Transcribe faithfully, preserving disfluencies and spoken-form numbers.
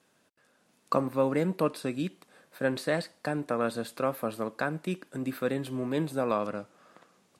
Com veurem tot seguit, Francesc canta les estrofes del càntic en diferents moments de l'obra.